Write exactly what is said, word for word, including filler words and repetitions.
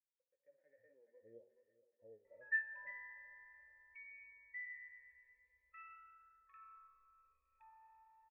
كام حاجه حلوه برضه. هو هو